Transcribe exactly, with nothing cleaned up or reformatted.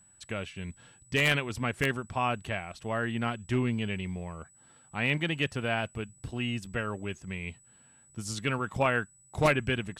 discussion. Dan, it was my favorite podcast. Why are you not doing it anymore? I am going to get to that, but please bear with me. This is going to require quite a bit of explaining.